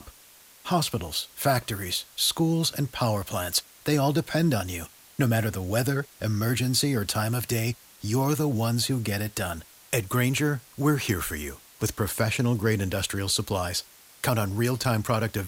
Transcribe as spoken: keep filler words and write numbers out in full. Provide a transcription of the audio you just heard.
Hospitals, factories, schools, and power plants, they all depend on you. No matter the weather, emergency, or time of day, you're the ones who get it done. At Grainger, we're here for you with professional-grade industrial supplies. Count on real-time product availability